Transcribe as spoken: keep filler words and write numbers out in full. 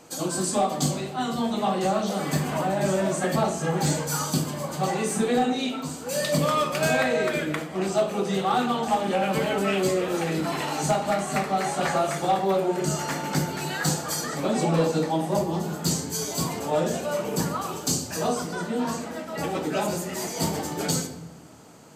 Donc ce soir, pour les un an de mariage, ouais, ouais, ça passe. Hein. Fabrice et Mélanie, ouais, on les applaudir. Un an de mariage, ouais, ouais, ouais, ouais. Ça passe, ça passe, ça passe. Bravo à vous. Ouais, ils ont l'air d'être en forme. Hein. Ouais. Ça va, c'est bien.